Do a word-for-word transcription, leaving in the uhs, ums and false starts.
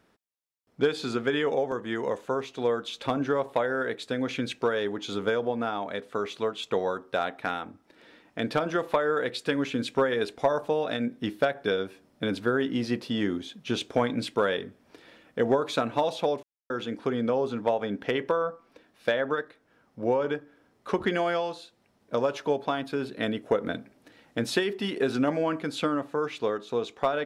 This is a video overview of First Alert's Tundra Fire Extinguishing Spray, which is available now at first alert store dot com. And Tundra Fire Extinguishing Spray is powerful and effective, and it's very easy to use. Just point and spray. It works on household fires, including those involving paper, fabric, wood, cooking oils, electrical appliances, and equipment. And safety is the number one concern of First Alert, so this product